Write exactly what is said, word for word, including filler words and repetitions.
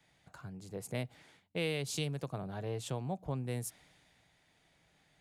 感じですね。えー、シーエム とかのナレーションもコンデンス